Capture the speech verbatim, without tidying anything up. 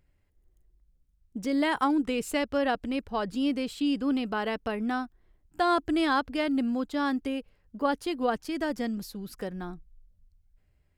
जेल्लै अऊं देस्सै पर अपने फौजियें दे श्हीद होने बारै पढ़नां तां अपने आप गै निम्मो झान ते गोआचै गोआचै दा जन मसूस करनां।